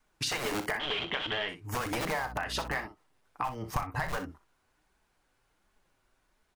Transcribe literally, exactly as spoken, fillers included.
Xây dựng cảng biển Trần Đề vừa diễn ra tại Sóc Trăng, ông Phạm Thái Bình.